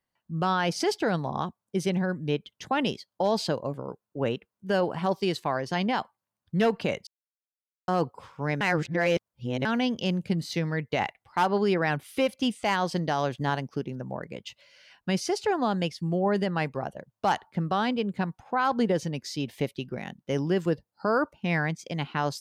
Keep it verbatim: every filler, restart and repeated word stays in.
My sister-in-law is in her mid-twenties, also overweight, though healthy as far as I know. No kids. Oh, criminal. Drowning in consumer debt, probably around fifty thousand dollars, not including the mortgage. My sister-in-law makes more than my brother, but combined income probably doesn't exceed fifty grand. They live with her parents in a house